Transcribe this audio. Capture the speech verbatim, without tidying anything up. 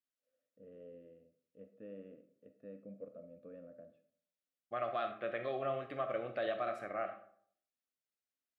eh, este, este comportamiento hoy en la cancha. Bueno, Juan, te tengo una última pregunta ya para cerrar.